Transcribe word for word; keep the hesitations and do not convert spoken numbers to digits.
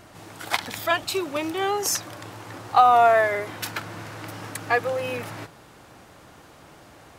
The front two windows are, I believe,